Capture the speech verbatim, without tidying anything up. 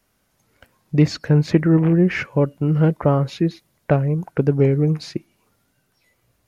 This considerably shortened her transit time to the Bering Sea.